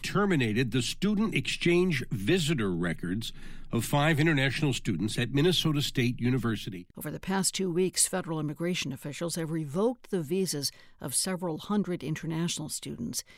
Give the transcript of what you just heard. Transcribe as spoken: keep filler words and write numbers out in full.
terminated the student exchange visitor records of five international students at Minnesota State University. Over the past two weeks, federal immigration officials have revoked the visas of several hundred international students,